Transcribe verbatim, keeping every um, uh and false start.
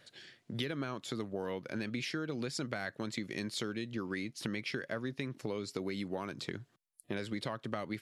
Get them out to the world, and then be sure to listen back once you've inserted your reads to make sure everything flows the way you want it to. And as we talked about before,